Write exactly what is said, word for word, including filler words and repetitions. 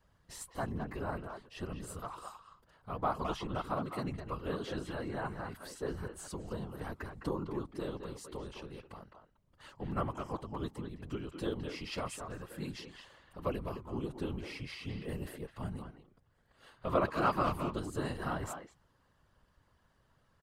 סטלינגרד של המזרח. ארבעה חודשים לאחר מכן התברר שזה היה ההפסד הצורם והגדול ביותר בהיסטוריה של יפן. אמנם הכוחות הבריטים איבדו יותר מ-שישה עשר אלף איש, אבל הם הרגו יותר מ-שישים אלף יפנים. אבל הקרב האבוד הזה,